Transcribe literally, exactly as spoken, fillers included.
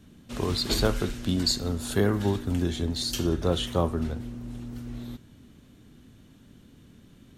Proposed a separate peace on favourable conditions to the Dutch government.